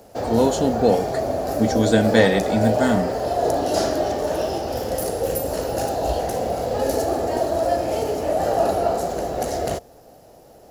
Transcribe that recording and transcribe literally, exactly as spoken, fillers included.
colossal bulk which was embedded in the ground.